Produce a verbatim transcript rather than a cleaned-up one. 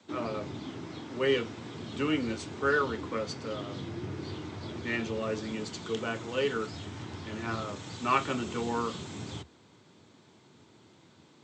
uh, way of doing this prayer request uh, evangelizing is to go back later and have knock on the door,